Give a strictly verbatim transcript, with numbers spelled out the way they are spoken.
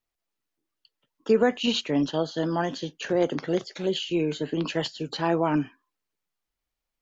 The Registrant also monitored trade and political issues of interest to Taiwan.